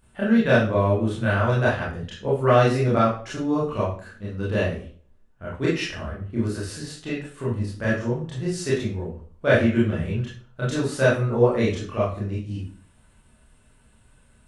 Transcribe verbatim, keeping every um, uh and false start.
Henry Dunbar was now in the habit of rising about two o'clock in the day, at which time he was assisted from his bedroom to his sitting-room, where he remained until seven or eight o'clock in the evening.